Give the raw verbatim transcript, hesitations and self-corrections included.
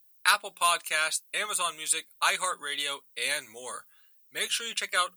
Apple Podcasts, Amazon Music, iHeartRadio, and more. Make sure you check out